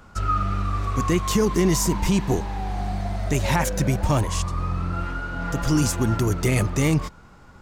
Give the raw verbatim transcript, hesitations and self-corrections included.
But they killed innocent people. They have to be punished. The police wouldn't do a damn thing.